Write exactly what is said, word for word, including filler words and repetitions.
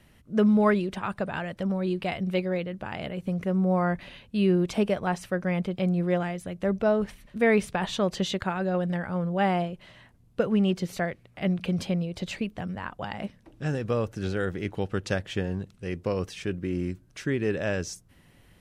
the more you talk about it, the more you get invigorated by it. I think the more you take it less for granted and you realize like they're both very special to Chicago in their own way, but we need to start and continue to treat them that way. And they both deserve equal protection. They both should be treated as